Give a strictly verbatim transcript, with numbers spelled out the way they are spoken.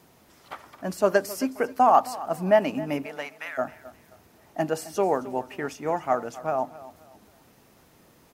and so that secret thoughts of many may be laid bare, and a sword will pierce your heart as well.